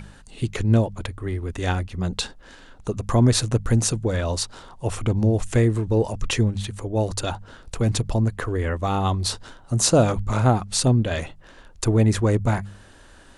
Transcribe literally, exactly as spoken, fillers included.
He could not but agree with the argument that the promise of the Prince of Wales offered a more favourable opportunity for Walter to enter upon the career of arms, and so, perhaps, some day, to win his way back